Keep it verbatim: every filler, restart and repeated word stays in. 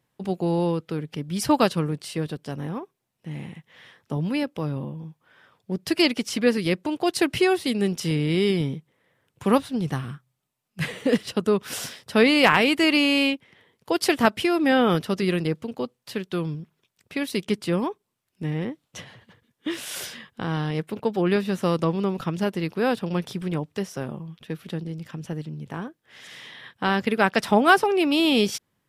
보고 또 이렇게 미소가 절로 지어졌잖아요. 네, 너무 예뻐요. 어떻게 이렇게 집에서 예쁜 꽃을 피울 수 있는지 부럽습니다. 저도 저희 아이들이 꽃을 다 피우면 저도 이런 예쁜 꽃을 좀 피울 수 있겠죠? 네. 아, 예쁜 꽃 올려주셔서 너무너무 감사드리고요. 정말 기분이 업됐어요. 조이풀 전진이 감사드립니다. 아, 그리고 아까 정하성 님이